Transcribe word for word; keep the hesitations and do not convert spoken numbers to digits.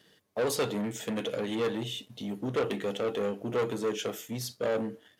Außerdem findet alljährlich die Ruderregatta der Rudergesellschaft Wiesbaden